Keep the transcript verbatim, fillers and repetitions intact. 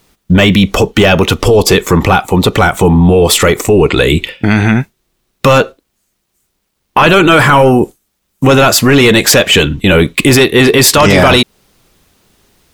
maybe put, be able to port it from platform to platform more straightforwardly. Mm-hmm. But I don't know how, whether that's really an exception. You know, is it, is, is Stardew yeah. Valley